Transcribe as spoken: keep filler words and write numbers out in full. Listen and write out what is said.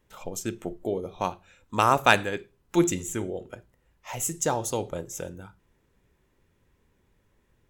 口试不过的话，麻烦的不仅是我们，还是教授本身啊。